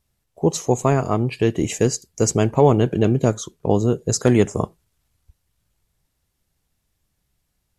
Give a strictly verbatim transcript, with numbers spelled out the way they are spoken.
Kurz vor Feierabend stellte ich fest, dass mein Powernap in der Mittagspause eskaliert war.